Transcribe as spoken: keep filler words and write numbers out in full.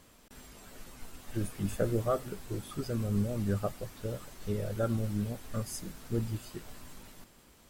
Je suis favorable au sous-amendement du rapporteur et à l'amendement ainsi modifié.